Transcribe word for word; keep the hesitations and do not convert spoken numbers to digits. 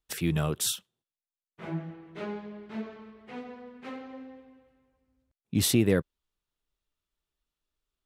a few notes. You see there